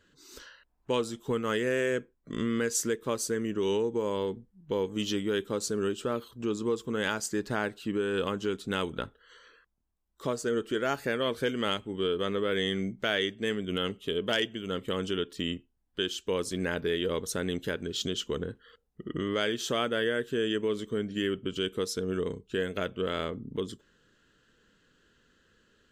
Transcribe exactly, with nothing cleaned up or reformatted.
بازیکنای مثل کاسمیرو با با ویژگی‌های کاسمیرو هیچ وقت جزو بازیکنای اصلی ترکیب آنجلوتی نبودن. کاسمیرو توی رخکن رئال خیلی محبوبه، بنابراین بعید نمیدونم که بعید میدونم که آنجلوتی بهش بازی نده یا مثلا نیمکت نشینش کنه. ولی شاید اگر که یه بازیکن دیگه بود به جای کاسمیرو که اینقدر بازیکن